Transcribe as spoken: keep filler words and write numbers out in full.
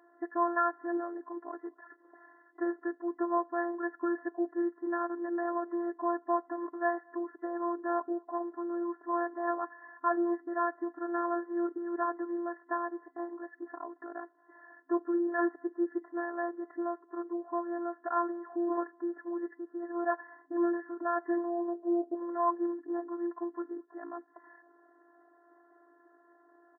Jako nacionalni kompozitor. Često je putovao po Engleskoj sakupljajući narodne melodije koje potom West uspevao da ukomponuju u svoja dela, ali inspiraciju pronalazio i u radovima starih engleskih autora. Toplina, specifična elegičnost, produhovljenost, ali i humor tih muzičkih izvora imali su značajnu ulogu u mnogim njegovim kompozicijama.